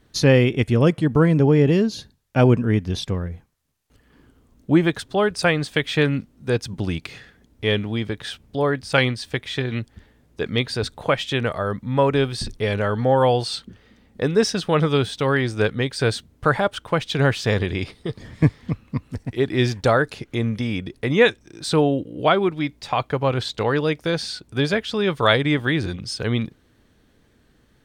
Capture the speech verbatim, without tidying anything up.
say, if you like your brain the way it is, I wouldn't read this story. We've explored science fiction that's bleak, and we've explored science fiction that makes us question our motives and our morals. And this is one of those stories that makes us perhaps question our sanity. It is dark indeed. And yet, so why would we talk about a story like this? There's actually a variety of reasons. I mean,